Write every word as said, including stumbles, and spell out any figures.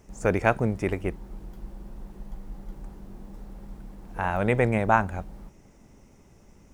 สวัสดีครับคุณจิรกิจอ่าวันนี้เป็นไงบ้างครับ